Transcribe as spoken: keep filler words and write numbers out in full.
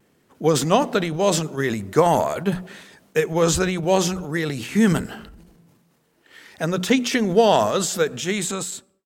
was not that he wasn't really God, it was that he wasn't really human. And the teaching was that Jesus